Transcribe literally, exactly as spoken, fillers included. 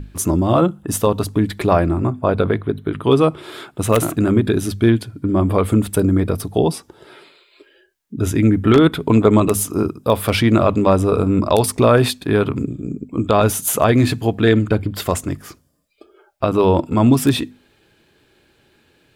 Ganz normal ist dort das Bild kleiner, ne? Weiter weg wird das Bild größer. Das heißt, ja. in der Mitte ist das Bild in meinem Fall fünf Zentimeter zu groß. Das ist irgendwie blöd, und wenn man das äh, auf verschiedene Art und Weise ähm, ausgleicht, ja, und da ist das eigentliche Problem, da gibt's fast nichts. Also man muss sich